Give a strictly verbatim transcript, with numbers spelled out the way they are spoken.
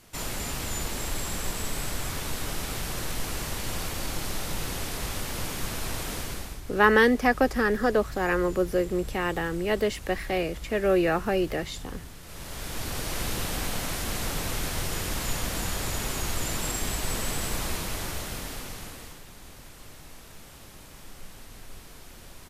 و من تک و تنها دخترم رو بزرگ می کردم. یادش بخیر، چه رویاهایی داشتم.